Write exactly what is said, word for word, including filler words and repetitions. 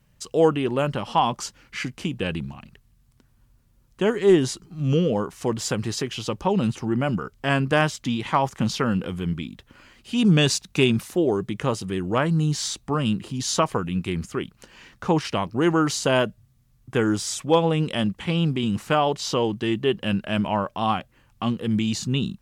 or the Atlanta Hawks should keep that in mind. There is more for the seventy-sixers opponents to remember, and that's the health concern of Embiid. He missed Game four because of a right knee sprain he suffered in Game three. Coach Doc Rivers said there's swelling and pain being felt, so they did an M R I on Embiid's knee.